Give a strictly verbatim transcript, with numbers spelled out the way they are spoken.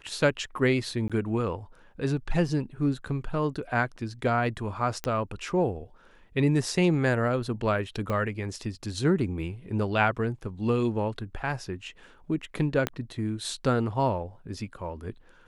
such grace and goodwill as a peasant who is compelled to act as guide to a hostile patrol, and in the same manner I was obliged to guard against his deserting me in the labyrinth of low vaulted passage which conducted to Stun Hall, as he called it,